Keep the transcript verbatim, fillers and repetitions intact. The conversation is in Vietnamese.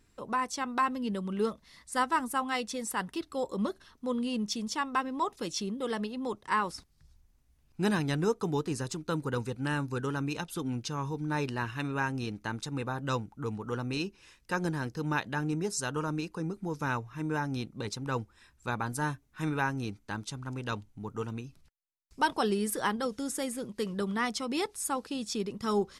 ba trăm ba mươi nghìn đồng một lượng. Giá vàng giao ngay trên sàn Kitco ở mức một nghìn chín trăm ba mươi mốt phẩy chín đô la Mỹ một ounce. Ngân hàng Nhà nước công bố tỷ giá trung tâm của đồng Việt Nam với đô la Mỹ áp dụng cho hôm nay là hai mươi ba nghìn tám trăm mười ba đồng đổi một đô la Mỹ. Các ngân hàng thương mại đang niêm yết giá đô la Mỹ quanh mức mua vào hai mươi ba nghìn bảy trăm đồng và bán ra hai mươi ba nghìn tám trăm năm mươi đồng một đô la Mỹ. Ban quản lý dự án đầu tư xây dựng tỉnh Đồng Nai cho biết sau khi chỉ định thầu,